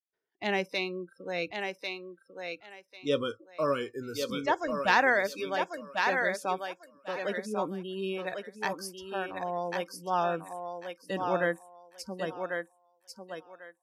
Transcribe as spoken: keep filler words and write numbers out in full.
And I think, like, and I think, like, and I think, yeah, but like, all right, in the yeah, it's definitely right, better if you like better if you like, but like if you don't need like if you don't need like love like in order to like order to like order